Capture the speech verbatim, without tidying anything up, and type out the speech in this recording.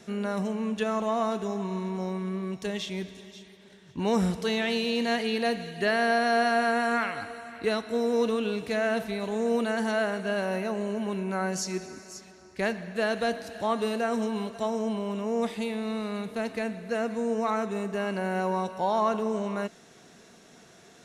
إنهم جراد منتشر مهطعين إلى الداع يقول الكافرون هذا يوم عسر كذبت قبلهم قوم نوح فكذبوا عبدنا وقالوا من